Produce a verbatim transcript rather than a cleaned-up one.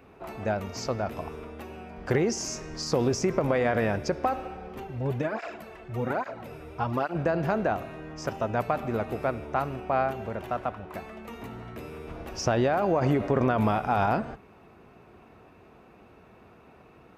dan sedekah. Kris, solusi pembayaran yang cepat, mudah, murah, aman, dan handal, serta dapat dilakukan tanpa bertatap muka. Saya Wahyu Purnama A,